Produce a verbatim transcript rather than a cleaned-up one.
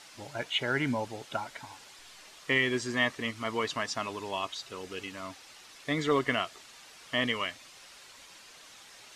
at charity mobile dot com. Hey, this is Anthony. My voice might sound a little off still, but you know, things are looking up. Anyway.